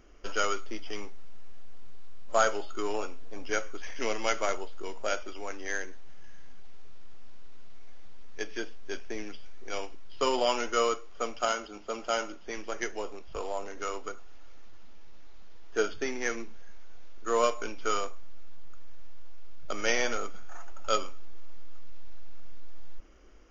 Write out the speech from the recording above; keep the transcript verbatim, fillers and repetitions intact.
I was teaching Bible school, and, and Jeff was in one of my Bible school classes one year, and it just, it seems, you know, so long ago sometimes, and sometimes it seems like it wasn't so long ago, but to have seen him grow up into a man of, of